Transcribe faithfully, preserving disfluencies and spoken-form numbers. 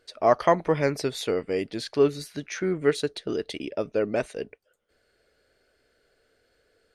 Our comprehensive survey discloses the true versatility of their method.